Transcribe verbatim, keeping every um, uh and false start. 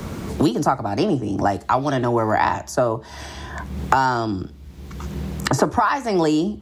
we can talk about anything. Like, I want to know where we're at. So, um, surprisingly,